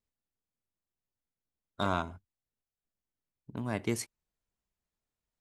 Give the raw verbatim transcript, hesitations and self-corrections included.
À, nước ngoài tia xịt.